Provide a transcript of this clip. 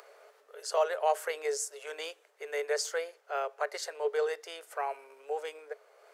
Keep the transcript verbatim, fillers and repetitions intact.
its offering is unique in the industry. Uh, partition mobility from moving the